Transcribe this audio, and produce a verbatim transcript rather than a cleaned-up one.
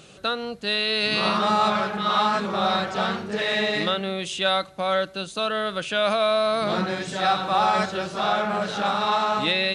Tante Mahatmadvachante Manusyak Partha Sarvashaha Manusyak Partha Sarvashaha Ye